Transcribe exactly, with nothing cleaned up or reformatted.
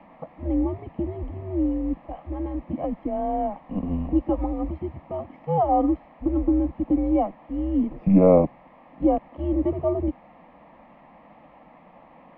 Neng mah mikirnya gini, misalnya nanti aja hmm. jika mah bisa dipaksa harus benar-benar kita yakin. Siap. Yakin, dan kalau di